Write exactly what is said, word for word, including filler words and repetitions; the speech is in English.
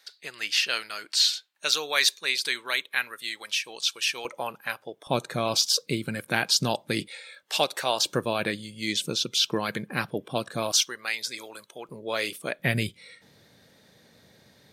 in the show notes. As always, please do rate and review When Shorts Were Short on Apple Podcasts, even if that's not the podcast provider you use for subscribing. Apple Podcasts remains the all-important way for any